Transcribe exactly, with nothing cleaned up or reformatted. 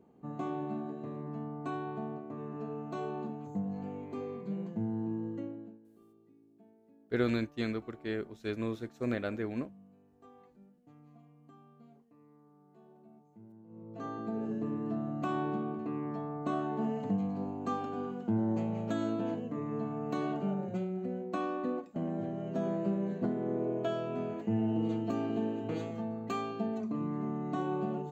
Pero no entiendo por qué ustedes no se exoneran de uno.